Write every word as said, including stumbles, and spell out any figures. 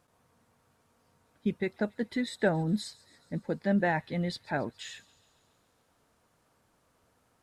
He picked up the two stones and put them back in his pouch.